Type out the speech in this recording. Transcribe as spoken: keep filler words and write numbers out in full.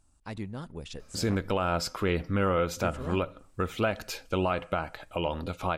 I do not wish it so. In the glass create mirrors that re reflect the light back along the fiber.